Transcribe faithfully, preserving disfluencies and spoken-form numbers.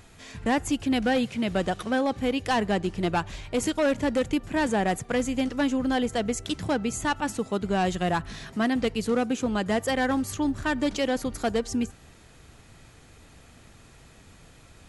რაც იქნება, იქნება და ყველაფერი კარგად იქნება. ეს იყო ერთადერთი ფრაზა, რაც პრეზიდენტმა ჟურნალისტების კითხვების საპასუხოდ გააჟღერა. მანამდე კი ზურაბიშვილმა დაწერა, რომ სრულ მხარდაჭერას უცხადებს მის